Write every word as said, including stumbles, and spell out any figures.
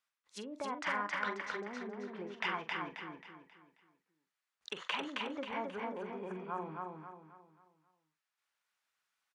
Jeder Tag bringt neue Möglichkeiten. Ich kenne jede Person in diesem Raum.